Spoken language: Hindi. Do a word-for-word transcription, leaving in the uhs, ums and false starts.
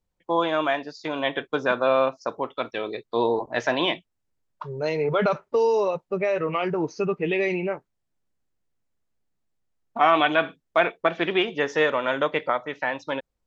को या मैनचेस्टर यूनाइटेड को ज्यादा सपोर्ट करते होगे, तो ऐसा नहीं है? नहीं नहीं, बट अब तो अब तो क्या है, रोनाल्डो उससे तो खेलेगा ही नहीं ना। हाँ मतलब, पर पर फिर भी जैसे रोनाल्डो के काफी फैंस मैंने